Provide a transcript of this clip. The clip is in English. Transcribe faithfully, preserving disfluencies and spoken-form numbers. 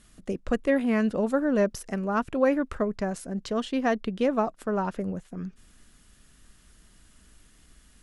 They put their hands over her lips and laughed away her protests until she had to give up for laughing with them.